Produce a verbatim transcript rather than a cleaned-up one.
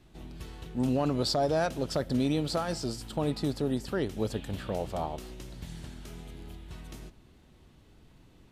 One beside that looks like the medium size is twenty-two thirty-three with a control valve.